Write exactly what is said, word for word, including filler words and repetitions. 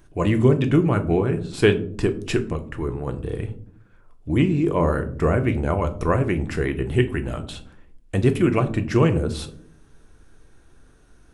"What are you going to do, my boy?" said Tip Chipmunk to him one day. "We are driving now a thriving trade in hickory nuts, and if you would like to join us,